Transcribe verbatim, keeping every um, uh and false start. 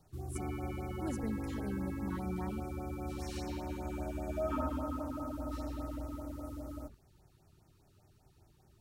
Who has been cutting with my knife?